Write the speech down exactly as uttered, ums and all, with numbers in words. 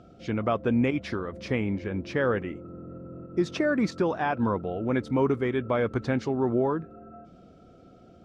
about the nature of change and charity. Is charity still admirable when it's motivated by a potential reward?